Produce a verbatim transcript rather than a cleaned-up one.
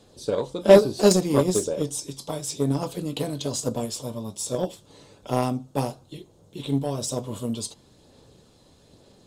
itself. The bass as, is as it is, there. it's it's basic enough, and you can adjust the bass level itself. Um, but you you can buy a subwoofer and just